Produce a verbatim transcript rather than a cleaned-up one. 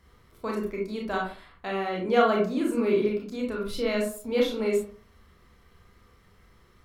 входят какие-то э, неологизмы или какие-то вообще смешанные